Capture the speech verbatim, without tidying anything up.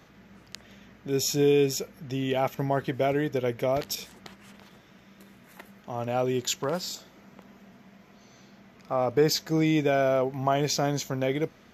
This is the aftermarket battery that I got on AliExpress. Uh, basically, the minus sign is for negative